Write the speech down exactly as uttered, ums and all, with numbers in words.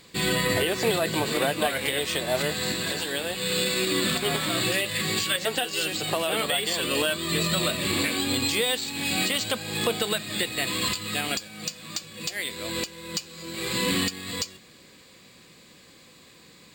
Hey, this seems like the most redneck gay shit ever. Is it really? Should I sometimes it's just to pull out the base of the lip, just the lip. And just, just to put the lip down, down a bit. There you go.